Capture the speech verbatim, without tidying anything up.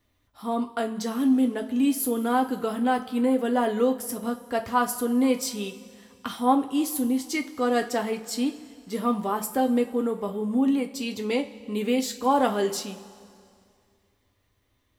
हम अनजानमे नकली सोनाक गहना कीनयवला लोकसभक कथा सुनने छी आ हम ई सुनिश्चित करय चाहैत छी जे हम वास्तवमे कोनो बहुमूल्य चीजमे निवेश कऽ रहल छी।